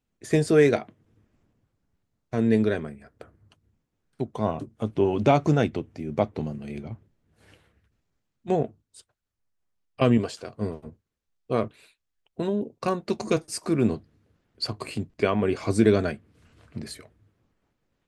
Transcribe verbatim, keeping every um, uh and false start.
戦争映画、さんねんぐらい前にやった。とか、あと、ダークナイトっていうバットマンの映画も、あ、見ました。うん。あ、この監督が作るの作品ってあんまり外れがないんですよ。